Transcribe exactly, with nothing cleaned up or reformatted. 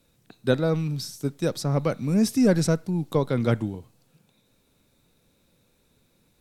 dalam setiap sahabat mesti ada satu kau akan gaduh.